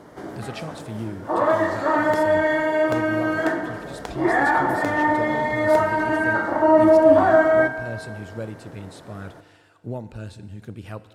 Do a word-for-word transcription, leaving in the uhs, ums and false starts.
There's a chance for you to do exactly the same. I would love it if you could just pass this conversation to one person that you think needs to hear, one person who's ready to be inspired, one person who can be helped